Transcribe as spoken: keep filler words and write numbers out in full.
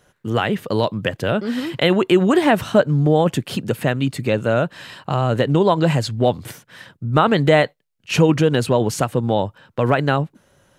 life a lot better. Mm-hmm. And it, w- it would have hurt more to keep the family together uh, that no longer has warmth. Mom and dad, children as well will suffer more. But right now,